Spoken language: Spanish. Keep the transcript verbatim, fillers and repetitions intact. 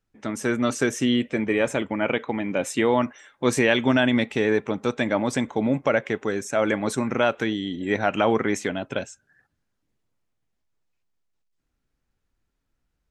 Entonces no sé si tendrías alguna recomendación o si hay algún anime que de pronto tengamos en común para que pues hablemos un rato y dejar la aburrición atrás.